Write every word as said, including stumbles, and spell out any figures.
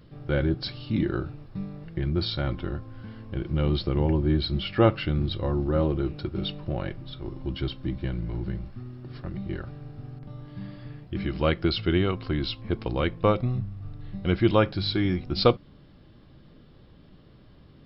that it's here in the center, and it knows that all of these instructions are relative to this point, so it will just begin moving from here. If you've liked this video, please hit the like button, and if you'd like to see the sub